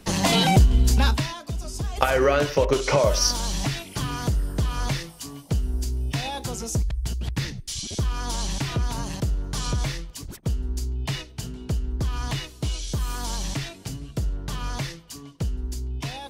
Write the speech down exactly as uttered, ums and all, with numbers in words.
I run for good cause.